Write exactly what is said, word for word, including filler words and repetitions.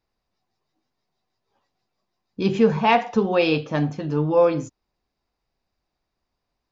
If you have to wait until the war is